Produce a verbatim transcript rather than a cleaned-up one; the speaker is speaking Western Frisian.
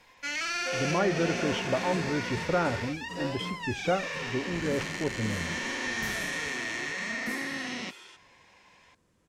De meiwurkers beäntwurdzje fragen en besykje sa de oerrêst fuort te nimmen.